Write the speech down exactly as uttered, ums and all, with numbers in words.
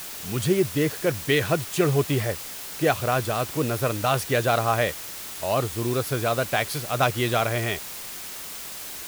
मुझे ये देखकर बेहद चिढ़ होती है कि अखराजात को नज़रअंदाज किया जा रहा है और ज़रूरत से ज़्यादा टैक्सेस अदा किए जा रहे हैं।